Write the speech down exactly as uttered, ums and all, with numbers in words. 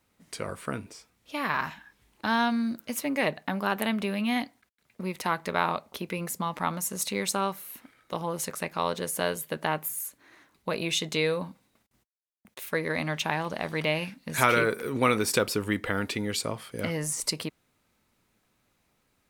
to our friends? Yeah. Um, it's been good. I'm glad that I'm doing it. We've talked about keeping small promises to yourself. The holistic psychologist says that that's what you should do for your inner child every day. Is How to, keep, one of the steps of reparenting yourself yeah. is to keep